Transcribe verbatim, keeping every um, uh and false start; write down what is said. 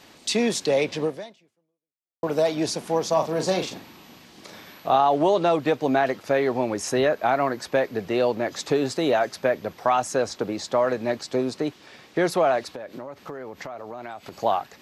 Tuesday to prevent you from moving forward to that use of force authorization? Uh, we'll know diplomatic failure when we see it. I don't expect the deal next Tuesday. I expect the process to be started next Tuesday. Here's what I expect. North Korea will try to run out the clock.